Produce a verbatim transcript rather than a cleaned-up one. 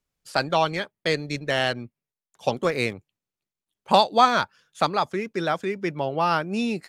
สันดอนเนี้ยเป็นดินแดนของตัวเองเพราะว่าสำหรับฟิลิปปินส์แล้วฟิลิปปินส์มองว่านี่